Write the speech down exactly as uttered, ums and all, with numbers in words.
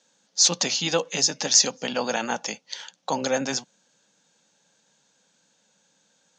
Su tejido es de terciopelo granate, con grandes